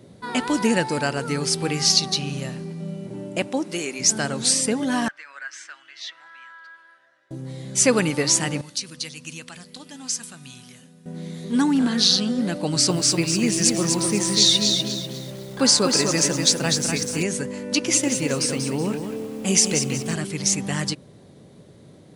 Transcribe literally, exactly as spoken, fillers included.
É poder adorar a Deus por este dia. É poder estar ao seu lado em oração neste momento. Seu aniversário é motivo de alegria para toda a nossa família. Não imagina como somos felizes por você existir, pois sua presença nos traz a certeza de que servir ao Senhor é experimentar a felicidade